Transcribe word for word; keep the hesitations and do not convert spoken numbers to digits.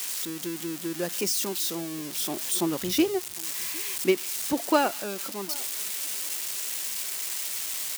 de, de, de, de la question de son, son, son origine. Mais pourquoi, euh, comment dire,